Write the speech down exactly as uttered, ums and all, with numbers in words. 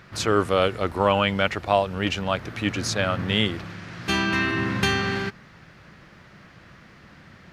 serve a, a growing metropolitan region like the Puget Sound need.